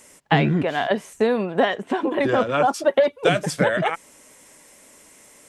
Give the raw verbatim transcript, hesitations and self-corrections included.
I'm gonna assume that somebody Yeah, will that's come in. that's fair.